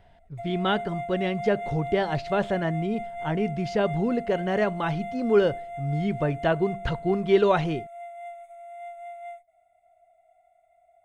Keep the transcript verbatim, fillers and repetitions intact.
विमा कंपन्यांच्या खोट्या आश्वासनांनी आणि दिशाभूल करणाऱ्या माहितीमुळं मी वैतागून थकून गेलो आहे.